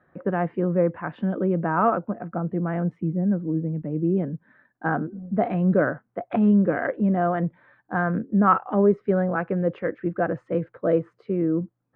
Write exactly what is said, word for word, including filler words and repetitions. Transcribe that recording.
that I feel very passionately about. I've, I've gone through my own season of losing a baby, and um, the anger, the anger, you know, and um, not always feeling like in the church we've got a safe place to